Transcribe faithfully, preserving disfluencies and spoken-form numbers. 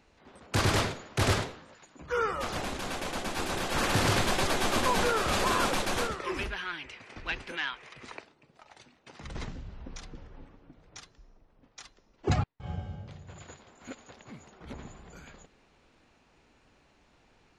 Way behind. Wipe them out.